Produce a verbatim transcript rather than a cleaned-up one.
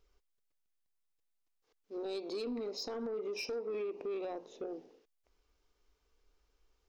найди мне самую дешевую эпиляцию